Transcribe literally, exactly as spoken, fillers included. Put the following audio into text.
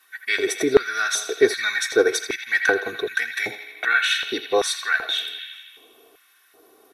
El estilo de Dust es una mezcla de speed metal contundente, thrash y post-grunge.